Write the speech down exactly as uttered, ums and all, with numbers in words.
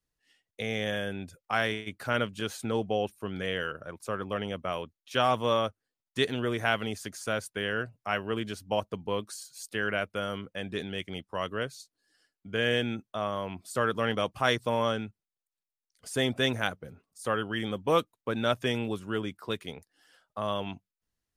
And I kind of just snowballed from there. I started learning about Java, didn't really have any success there. I really just bought the books, stared at them, and didn't make any progress. Then um, started learning about Python. Same thing happened. Started reading the book, but nothing was really clicking. Um,